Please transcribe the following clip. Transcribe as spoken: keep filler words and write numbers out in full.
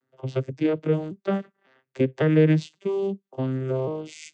cosa que te iba a preguntar, ¿qué tal eres tú con los